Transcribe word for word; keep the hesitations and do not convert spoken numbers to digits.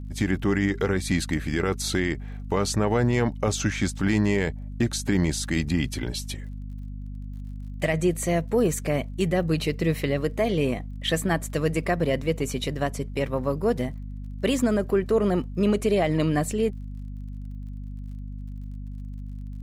территории Российской Федерации по основаниям осуществления экстремистской деятельности. Традиция поиска и добычи трюфеля в Италии шестнадцатого декабря две тысячи двадцать первого года признана культурным нематериальным наследием